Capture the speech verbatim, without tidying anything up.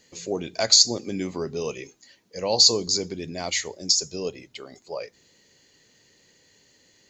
It afforded excellent maneuverability. It also exhibited natural instability during flight.